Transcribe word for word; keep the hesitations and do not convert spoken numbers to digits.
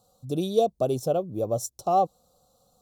द्रीयपरिसरव्यवस्था